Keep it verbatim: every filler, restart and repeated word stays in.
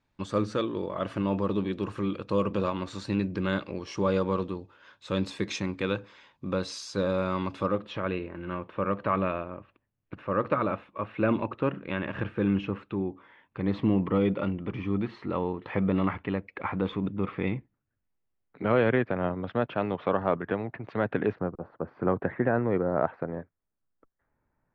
مسلسل، وعارف ان هو برضه بيدور في الاطار بتاع مصاصين الدماء، وشويه برضه ساينس فيكشن كده. بس آه، ما اتفرجتش عليه. يعني انا اتفرجت على اتفرجت على أف... افلام اكتر. يعني اخر فيلم شفته كان اسمه برايد اند برجودس. لو تحب ان انا احكي لك احداثه بتدور في ايه. لا يا ريت، انا ما سمعتش عنه بصراحة قبل كده. ممكن سمعت الاسم بس بس لو تحكي لي عنه يبقى احسن يعني.